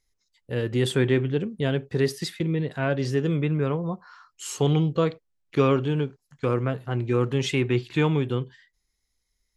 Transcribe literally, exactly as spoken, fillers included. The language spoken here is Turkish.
e, diye söyleyebilirim. Yani Prestij filmini eğer izledim mi bilmiyorum ama sonunda gördüğünü görme hani gördüğün şeyi bekliyor muydun?